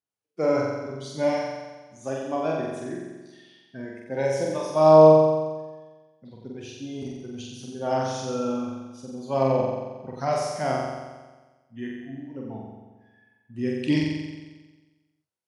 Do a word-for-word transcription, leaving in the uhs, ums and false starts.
t různé zajímavé věci, eh, které jsem nazval nebo ten dnešní ten dnešní seminář, eh, jsem nazval Procházka věků nebo věky.